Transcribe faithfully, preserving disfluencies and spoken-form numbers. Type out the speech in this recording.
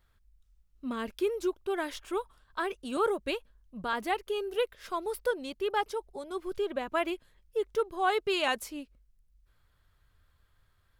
মার্কিন যুক্তরাষ্ট্র আর ইউরোপে বাজারকেন্দ্রিক সমস্ত নেতিবাচক অনুভূতির ব্যাপারে একটু ভয় পেয়ে আছি।